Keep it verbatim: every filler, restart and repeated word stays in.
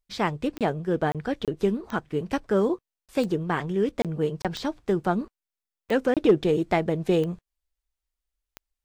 sàn tiếp nhận người bệnh có triệu chứng hoặc chuyển cấp cứu, xây dựng mạng lưới tình nguyện chăm sóc tư vấn. Đối với điều trị tại bệnh viện,